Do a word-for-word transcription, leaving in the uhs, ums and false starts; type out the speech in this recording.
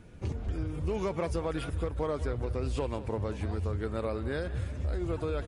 Długo pracowaliśmy w korporacjach, bo to z żoną prowadzimy to generalnie, także to jak